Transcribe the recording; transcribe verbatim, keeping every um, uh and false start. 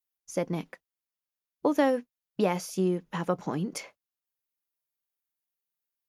said Nick. Although, yes, you have a point.